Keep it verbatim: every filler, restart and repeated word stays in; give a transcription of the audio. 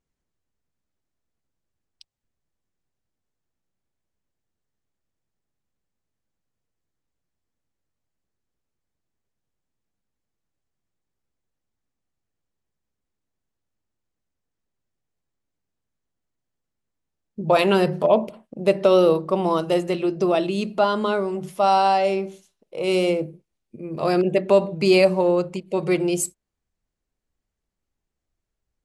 Bueno, de pop, de todo, como desde Lu- Dua Lipa, Maroon cinco, eh, mm, obviamente pop viejo, tipo Britney.